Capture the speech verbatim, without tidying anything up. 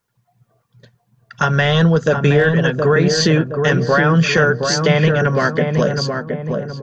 A man with a beard in a gray suit and brown shirt standing in a marketplace.